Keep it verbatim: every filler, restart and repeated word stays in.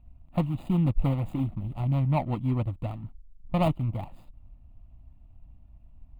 Had you seen the peerless Evenie, I know not what you would have done, but I can guess.